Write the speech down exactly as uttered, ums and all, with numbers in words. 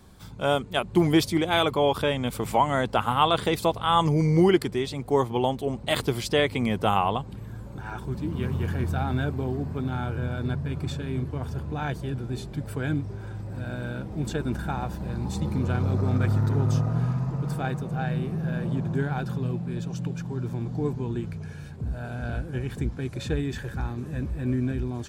Uh, ja, toen wisten jullie eigenlijk al geen vervanger te halen. Geeft dat aan hoe moeilijk het is in Korverbeland om echte versterkingen te halen? Nou goed, je, je geeft aan, hè, beroepen naar, uh, naar P K C, een prachtig plaatje. Dat is natuurlijk voor hem uh, ontzettend gaaf. En stiekem zijn we ook wel een beetje trots op het feit dat hij uh, hier de deur uitgelopen is als topscorer van de Korfbal League. Uh, richting P K C is gegaan en, en nu Nederlands